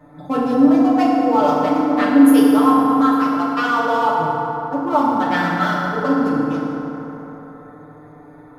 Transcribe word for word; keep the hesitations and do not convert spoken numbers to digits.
คนยังไม่ต้องไปกลัวหรอกไปห้องน้ำเป็นสิบรอบมันก็มาฝั่งละเก้ารอบหรอกแล้วก็รอมานานมากแล้วก็หิวเนี่ย